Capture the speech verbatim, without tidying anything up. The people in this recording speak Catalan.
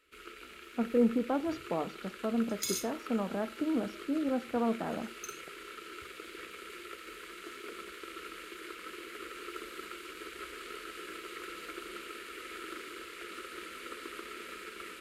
Els principals esports que es poden practicar són el ràfting, l'esquí i les cavalcades.